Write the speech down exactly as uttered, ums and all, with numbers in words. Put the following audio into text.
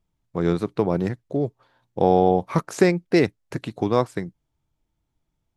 뭐 연습도 많이 했고 어 학생 때 특히 고등학생